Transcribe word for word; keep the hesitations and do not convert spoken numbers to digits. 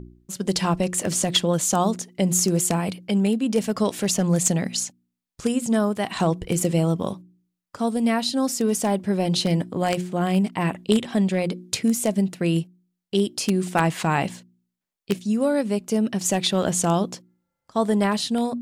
with the topics of sexual assault and suicide and may be difficult for some listeners. Please know that help is available. Call the National Suicide Prevention Lifeline at eight hundred, two seven three, eight two five five. If you are a victim of sexual assault, call the National